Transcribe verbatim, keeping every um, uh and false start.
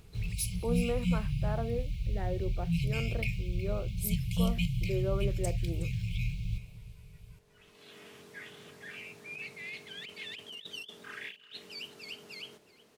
Un mes más tarde, la agrupación recibió discos de doble platino.